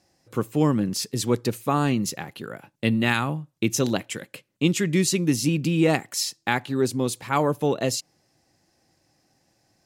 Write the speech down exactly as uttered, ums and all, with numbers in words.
Performance is what defines Acura, and now it's electric. Introducing the Z D X, Acura's most powerful S U V.